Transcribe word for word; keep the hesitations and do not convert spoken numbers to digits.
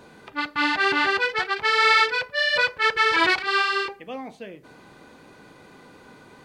Et balancez.